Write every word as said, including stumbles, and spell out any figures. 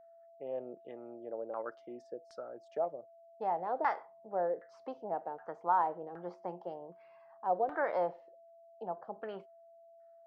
and in, you know, in our case, it's uh, it's Java. Yeah, now that we're speaking about this live, you know, I'm just thinking, I wonder if, you know, companies